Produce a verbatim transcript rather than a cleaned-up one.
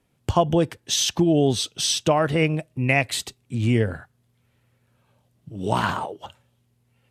public schools starting next year. Wow.